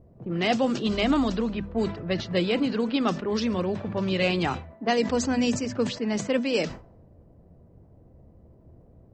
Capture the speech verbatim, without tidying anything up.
tim nebom i nemamo drugi put, već da jedni drugima pružimo ruku pomirenja. Da li poslanici Skupštine Srbije